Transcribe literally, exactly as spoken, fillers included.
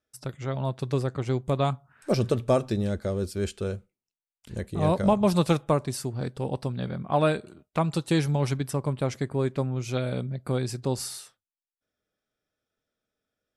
takže ono to dosť akože upadá. Možno third party nejaká vec, vieš, to je nejaký nejaká... Mo- možno third party sú, hej, to o tom neviem, ale tam to tiež môže byť celkom ťažké kvôli tomu, že macOS je dosť